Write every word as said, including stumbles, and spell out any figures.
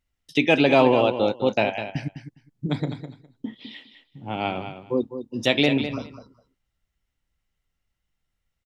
Sticker लगा हुआ होता होता है। हाँ वो जैकलिन।